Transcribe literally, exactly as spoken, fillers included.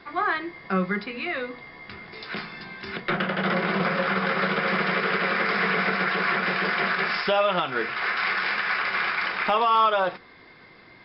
One, over to you. seven hundred. How about a